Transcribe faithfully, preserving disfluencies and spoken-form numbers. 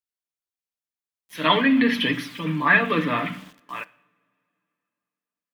Surrounding districts from Maya Bazar are